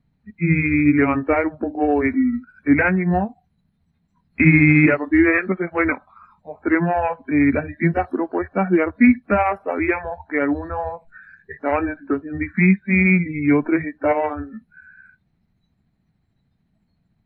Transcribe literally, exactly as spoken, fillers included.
y levantar un poco el, el ánimo, y a partir de ahí entonces, bueno, mostremos eh, las distintas propuestas de artistas. Sabíamos que algunos estaban en situación difícil y otros estaban